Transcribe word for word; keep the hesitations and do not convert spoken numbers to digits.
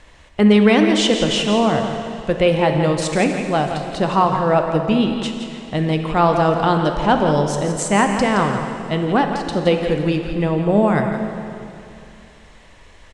And they ran the ship ashore, but they had no strength left to haul her up the beach, and they crawled out on the pebbles and sat down and wept till they could weep no more.